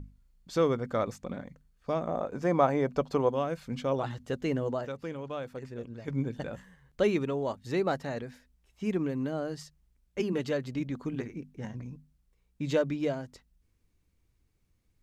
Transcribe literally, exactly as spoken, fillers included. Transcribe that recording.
بسبب الذكاء الاصطناعي. فزي ما هي بتقتل وظائف إن شاء الله تعطينا وظائف تعطينا وظائف بإذن الله. طيب نواف، زي ما تعرف كثير من الناس أي مجال جديد يكون له يعني إيجابيات